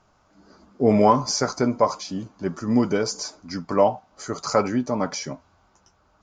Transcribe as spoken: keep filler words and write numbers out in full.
Au moins certaines parties, les plus modestes, du plan furent traduites en actions.